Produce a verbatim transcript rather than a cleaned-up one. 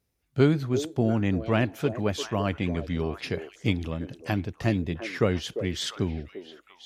Booth was born in Bradford, West Riding of Yorkshire, England, and attended Shrewsbury School.